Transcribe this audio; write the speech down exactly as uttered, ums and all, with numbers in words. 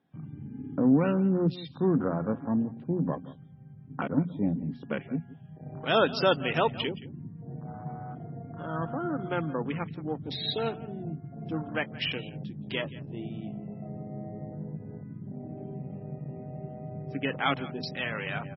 A well-used screwdriver from the toolbox. I don't see anything special. Well, it certainly helped you. Uh, if I remember, we have to walk a certain direction to get the... to get out of this area.